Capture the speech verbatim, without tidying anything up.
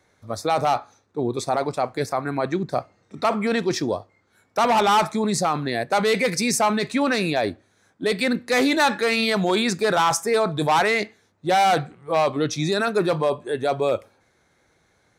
मसला था तो वो तो सारा कुछ आपके सामने मौजूद था, तो तब क्यों नहीं कुछ हुआ, तब हालात क्यों नहीं सामने आए, तब एक एक चीज़ सामने क्यों नहीं आई। लेकिन कहीं ना कहीं ये मोईज़ के रास्ते और दीवारें या जो चीज़ें ना जब जब